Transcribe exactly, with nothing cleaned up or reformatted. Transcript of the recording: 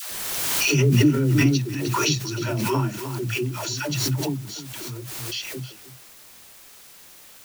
He had never imagined that questions about life would be of such importance to a ship.